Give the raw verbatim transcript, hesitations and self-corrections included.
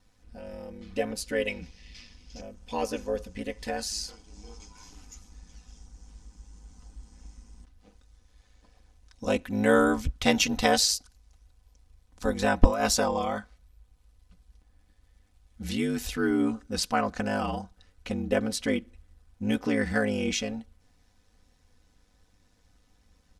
um, demonstrating uh, positive orthopedic tests. Like nerve tension tests, for example, S L R. View through the spinal canal can demonstrate nuclear herniation,